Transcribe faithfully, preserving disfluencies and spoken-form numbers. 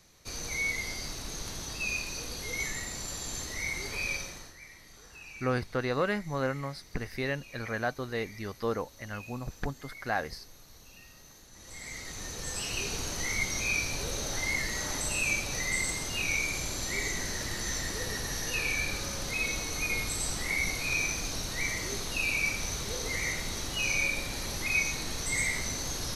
Los historiadores modernos prefieren el relato de Diodoro en algunos puntos claves.